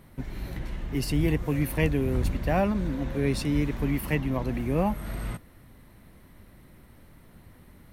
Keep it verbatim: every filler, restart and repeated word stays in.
Essayer les produits frais de l'hôpital, on peut essayer les produits frais du Noir de Bigorre.